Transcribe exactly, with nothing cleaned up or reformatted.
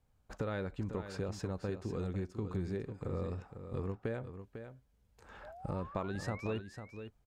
která je takým proxy asi na tady tu energetickou krizi v Evropě. Pár lidí se na to tady